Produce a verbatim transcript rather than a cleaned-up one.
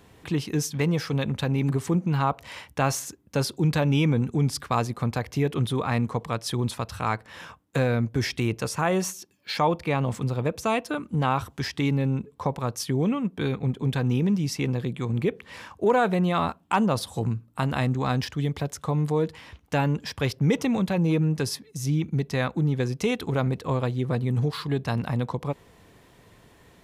ist, wenn ihr schon ein Unternehmen gefunden habt, dass das Unternehmen uns quasi kontaktiert und so ein Kooperationsvertrag äh, besteht. Das heißt, schaut gerne auf unserer Webseite nach bestehenden Kooperationen und, äh, und Unternehmen, die es hier in der Region gibt. Oder wenn ihr andersrum an einen dualen Studienplatz kommen wollt, dann sprecht mit dem Unternehmen, dass sie mit der Universität oder mit eurer jeweiligen Hochschule dann eine Kooperation